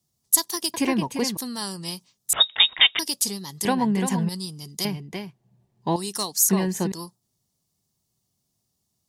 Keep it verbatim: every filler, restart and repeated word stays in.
짜파게티를 먹고 싶은 마음에 짜파게티를 만들어 먹는 장면이 있는데 어이가 없으면서도